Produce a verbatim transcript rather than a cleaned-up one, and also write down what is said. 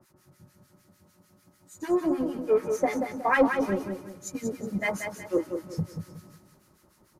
Suddenly it sent five to investigate.